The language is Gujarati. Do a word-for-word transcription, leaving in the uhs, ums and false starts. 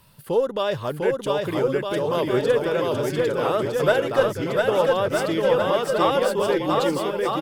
ફોર બાય હંડ્રેડ ચોકડી ઓલિમ્પિકમાં વિજય તરફ ધસી જતાં અમેરિકન હીટનો અવાજ સ્ટેડિયમમાં તાર સ્વરે ગૂંજી ઉઠ્યો.